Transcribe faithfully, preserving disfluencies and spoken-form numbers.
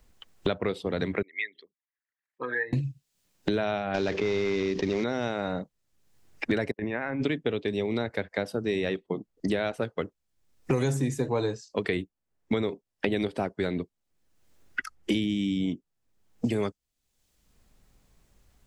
la profesora de emprendimiento. Ok. La, la que tenía una, de la que tenía Android, pero tenía una carcasa de iPhone. ¿Ya sabes cuál? Creo que sí sé cuál es. Ok. Bueno, ella no estaba cuidando. Y yo no me